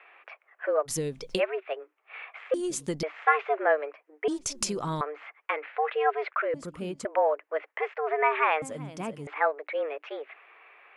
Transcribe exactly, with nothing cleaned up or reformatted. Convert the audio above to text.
who observed everything, seized the decisive moment, beat to arms, and forty of his crew prepared to board with pistols in their hands and daggers held between their teeth.